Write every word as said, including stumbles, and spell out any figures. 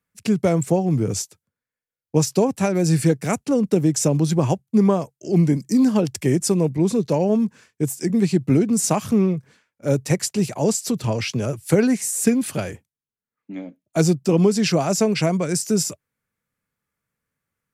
bei einem Forum wirst, was da teilweise für Grattler unterwegs sind, wo es überhaupt nicht mehr um den Inhalt geht, sondern bloß nur darum, jetzt irgendwelche blöden Sachen äh, textlich auszutauschen. Ja? Völlig sinnfrei. Ja. Also da muss ich schon auch sagen, scheinbar ist das